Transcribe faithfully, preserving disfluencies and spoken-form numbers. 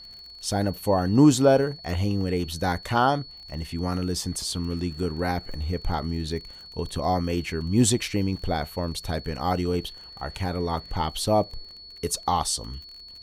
Sign up for our newsletter at hanging with apes dot com. And if you want to listen to some really good rap and hip-hop music, go to all major music streaming platforms, type in Audio Apes. Our catalog pops up. It's awesome.